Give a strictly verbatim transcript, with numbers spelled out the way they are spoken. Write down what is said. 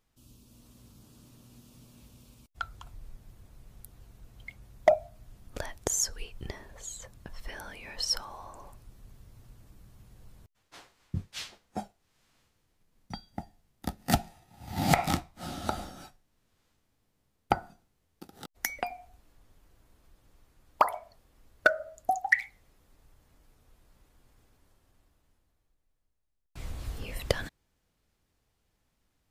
Let sweetness fill your soul. You've done